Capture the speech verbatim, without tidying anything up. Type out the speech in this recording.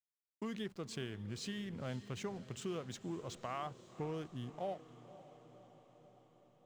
Udgifter til medicin og inflation betyder, at vi skal ud og spare både i år